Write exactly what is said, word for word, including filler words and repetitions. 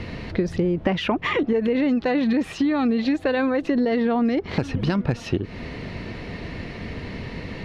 Parce que c'est tachant. Il y a déjà une tache dessus, on est juste à la moitié de la journée. Ça s'est bien passé.